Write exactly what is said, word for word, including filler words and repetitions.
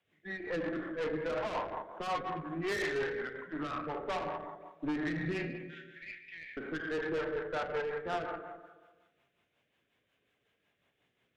évidemment, quand vous liez le plus important, les visites du secrétaire d'État américain